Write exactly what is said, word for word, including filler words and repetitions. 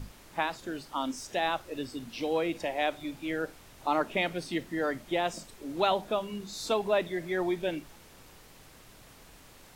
pastors on staff, it is a joy to have you here on our campus. If you're a guest, welcome. So glad you're here. We've been